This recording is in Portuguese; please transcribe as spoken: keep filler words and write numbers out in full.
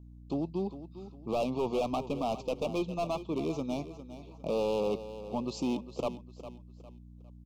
tudo vai envolver a matemática, até mesmo na natureza, né? É, quando se tra-